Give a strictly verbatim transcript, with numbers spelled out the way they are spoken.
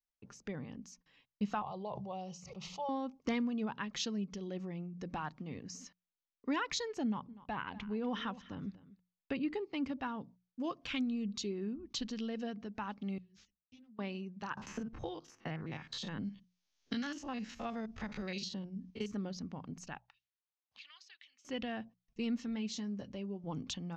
experience. It felt a lot worse before than when you were actually delivering the bad news. Reactions are not bad, we all have them. But you can think about what can you do to deliver the bad news in a way that supports their reaction. And that's why thorough preparation is the most important step. You can also consider the information that they will want to know.